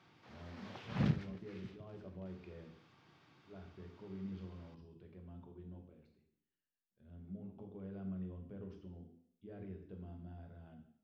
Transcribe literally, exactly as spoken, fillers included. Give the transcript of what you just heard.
On tietysti aika vaikea lähteä kovin isoon nousuun tekemään kovin nopeasti. Mun koko elämäni on perustunut järjettömään määrään